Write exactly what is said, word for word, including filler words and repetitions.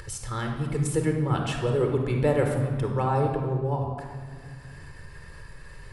This time he considered much whether it would be better for him to ride or walk.